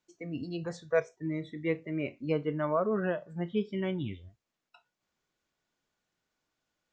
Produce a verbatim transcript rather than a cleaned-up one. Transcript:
и негосударственными субъектами ядерного оружия значительно ниже.